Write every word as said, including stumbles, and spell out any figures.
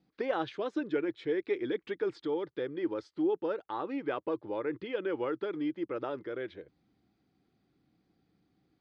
તે આશ્વાસનજનક છે કે ઇલેક્ટ્રિકલ સ્ટોર તેમની વસ્તુઓ પર આવી વ્યાપક વોરંટી અને વળતર નીતિ પ્રદાન કરે છે.